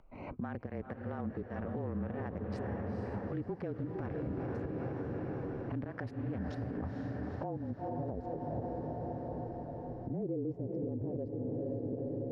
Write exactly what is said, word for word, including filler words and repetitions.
Margaretha Clown-tytär Olma räätälistä oli pukeutunut parempaa. Hän rakasti hienostelua, kauniita ja halaistelua. Näiden lisäksi hän harrasti